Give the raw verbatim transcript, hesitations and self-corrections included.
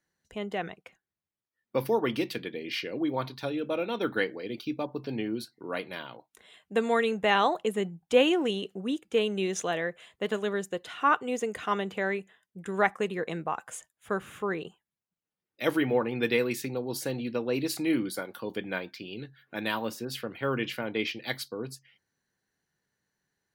pandemic. Before we get to today's show, we want to tell you about another great way to keep up with the news right now. The Morning Bell is a daily weekday newsletter that delivers the top news and commentary directly to your inbox for free. Every morning, the Daily Signal will send you the latest news on covid nineteen, analysis from Heritage Foundation experts,